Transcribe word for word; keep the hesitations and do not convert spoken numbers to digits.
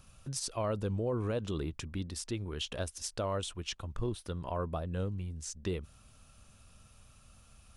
are the more readily to be distinguished, as the stars which compose them are by no means dim.